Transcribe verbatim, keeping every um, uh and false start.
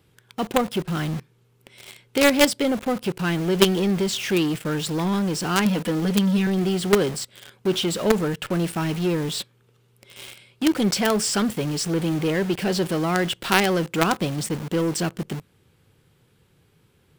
A porcupine. There has been a porcupine living in this tree for as long as I have been living here in these woods, which is over twenty-five years. You can tell something is living there because of the large pile of droppings that builds up at the